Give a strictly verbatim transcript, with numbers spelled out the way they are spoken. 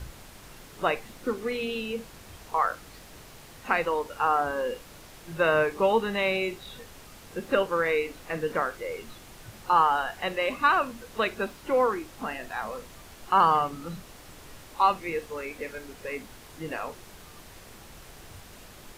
like, three arcs titled, uh, the Golden Age, the Silver Age, and the Dark Age. Uh, and they have, like, the stories planned out. Um, obviously, given that they, you know,